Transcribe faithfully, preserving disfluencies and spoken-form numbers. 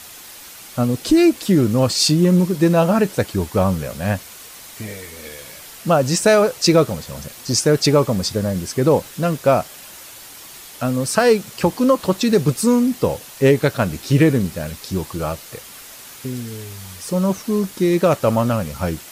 あの、京急の シーエム で流れてた記憶があるんだよね。へー。まあ実際は違うかもしれません。実際は違うかもしれないんですけど、なんか、あの、最、曲の途中でブツンと映画館で切れるみたいな記憶があって。へー。その風景が頭の中に入っ